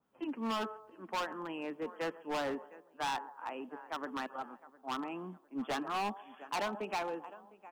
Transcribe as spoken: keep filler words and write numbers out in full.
I think most importantly is it just was that I discovered my love of performing in general. I don't think I was